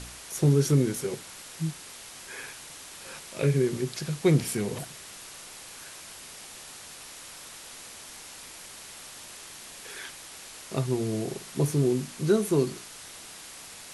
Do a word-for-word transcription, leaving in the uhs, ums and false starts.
存在するんですよ。あれね、めっちゃかっこいいんですよ。あの、まあ、その、ジャズを